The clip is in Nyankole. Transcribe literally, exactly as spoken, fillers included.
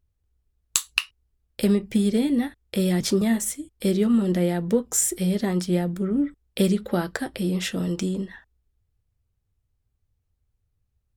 Emipiira ena eya kinyaatsi eri omunda ya box ey'erangi ya bururu erikwaka ey'enshonda ina.